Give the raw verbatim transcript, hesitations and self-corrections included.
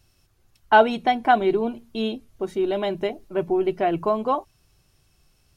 Habita en Camerún y, posiblemente, República del Congo.